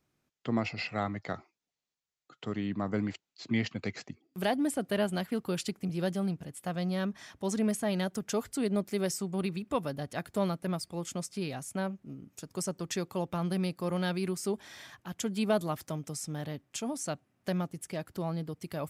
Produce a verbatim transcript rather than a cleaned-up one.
Tomáša Šrámeka, ktorý má veľmi smiešne texty. Vráťme sa teraz na chvíľku ešte k tým divadelným predstaveniam. Pozrime sa aj na to, čo chcú jednotlivé súbory vypovedať. Aktuálna téma v spoločnosti je jasná. Všetko sa točí okolo pandémie koronavírusu. A čo divadla v tomto smere? Čoho sa tematicky aktuálne dotýkajú?